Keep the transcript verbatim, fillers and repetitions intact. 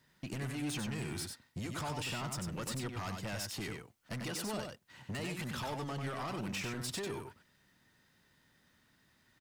Interviews or news, you call the shots on what's in your podcast queue. And guess what? Now you can call them on your auto insurance too.